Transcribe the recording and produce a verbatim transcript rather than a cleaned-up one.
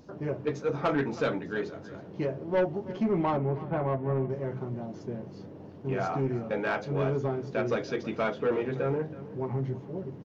Yeah. It's one hundred seven degrees outside. Yeah, well, keep in mind, most of the time I'm running the aircon downstairs in yeah. the studio. And that's in what? That's like sixty-five square meters down there? one hundred forty.